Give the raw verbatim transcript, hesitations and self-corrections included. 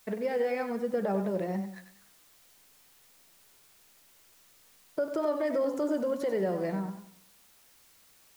फिर भी आ जाएगा, मुझे तो डाउट हो रहा है। तो तुम अपने दोस्तों से दूर चले जाओगे ना।